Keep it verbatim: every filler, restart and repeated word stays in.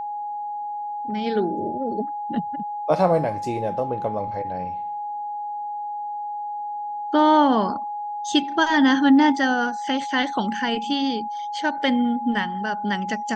ไม่รู้แล้วทำไมหนังจีนเนี่ยต้องเป็นกำลังภายในก็คิดว่านะมันน่าจะคล้ายๆของไทยที่ชอบเป็นหนังแบบหนังจักร